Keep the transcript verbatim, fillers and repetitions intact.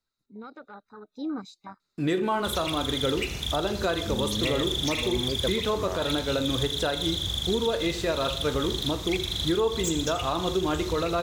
ನಿರ್ಮಾಣ ಸಾಮಗ್ರಿಗಳು, ಅಲಂಕಾರಿಕ ವಸ್ತುಗಳು ಮತ್ತು ಪೀಠೋಪಕರಣಗಳನ್ನು ಹೆಚ್ಚಾಗಿ ಪೂರ್ವ ಏಷ್ಯಾ ರಾಷ್ಟ್ರಗಳು ಮತ್ತು ಯುರೋಪಿನಿಂದ ಆಮದು ಮಾಡಿಕೊಳ್ಳಲಾಗುತ್ತದೆ.